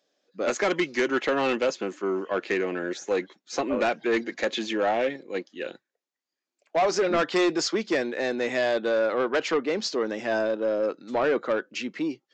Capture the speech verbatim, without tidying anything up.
But that's got to be good return on investment for arcade owners. Like something oh. that big that catches your eye. Like yeah. Well, I was in an arcade this weekend, and they had uh, or a retro game store, and they had uh, Mario Kart G P.